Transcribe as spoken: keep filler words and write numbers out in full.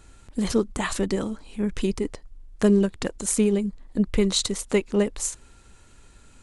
"Little daffodil," he repeated, then looked at the ceiling and pinched his thick lips.